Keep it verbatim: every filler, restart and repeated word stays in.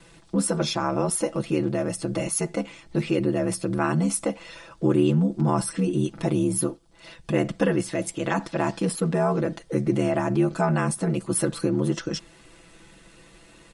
Usavršavao se od hiljadu devetsto desete. do hiljadu devetsto dvanaeste. u Rimu, Moskvi i Parizu. Pred Prvi svjetski rat vratio se u Beograd, gde je radio kao nastavnik u Srpskoj muzičkoj školi.